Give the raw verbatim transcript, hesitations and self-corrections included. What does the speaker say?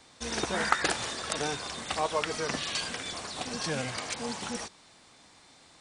Hadi. Al bakalım.